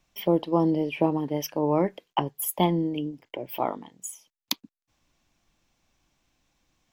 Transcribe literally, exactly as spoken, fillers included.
Redford won the Drama Desk Award, Outstanding Performance.